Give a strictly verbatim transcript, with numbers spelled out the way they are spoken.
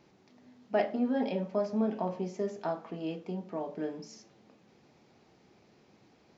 but even enforcement officers are creating problems